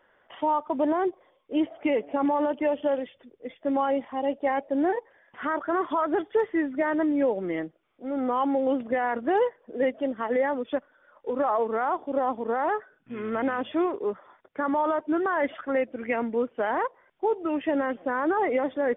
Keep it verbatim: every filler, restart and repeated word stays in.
ittifoqi bilan eski Kamolot yoshlar ijtimoiy harakatini farqini hozircha sezganim yo'q men. Uni nomi o'zgardi, lekin hali ham o'sha ura ura, hura hura mana shu Kamolot nima ish qilib turgan bo'lsa, xuddi o'sha narsani yoshlar